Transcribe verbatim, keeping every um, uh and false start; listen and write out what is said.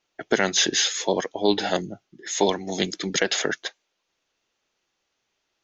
appearances for Oldham before moving to Bradford.